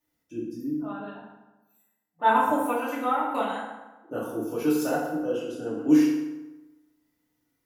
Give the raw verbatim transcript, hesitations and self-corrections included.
جدی؟ آره. و خفاشا چیکار میکنن؟ نه خفاشا سطح تشخیص نمیدن، پوش